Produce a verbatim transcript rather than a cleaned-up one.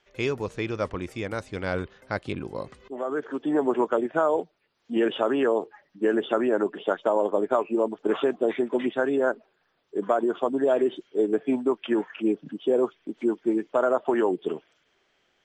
É o voceiro da Policía Nacional aquí en Lugo. Unha vez que o tiñamos localizado, e el sabía, e ele sabía no que xa estaba localizado, que íbamos presentes en comisaría, eh, varios familiares, eh, dicindo que o que fixera, que o que disparara foi outro.